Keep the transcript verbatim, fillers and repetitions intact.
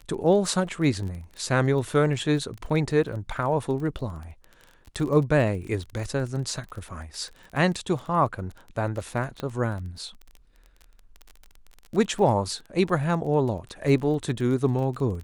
To all such reasoning Samuel furnishes a pointed and powerful reply. To obey is better than sacrifice, and to hearken than the fat of rams. Which was, Abraham or Lot, able to do the more good?